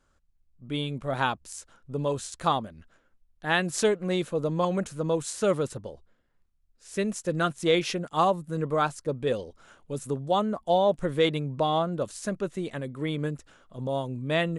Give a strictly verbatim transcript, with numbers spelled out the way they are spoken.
being perhaps the most common, and certainly for the moment the most serviceable, since denunciation of the Nebraska bill was the one all-pervading bond of sympathy and agreement among men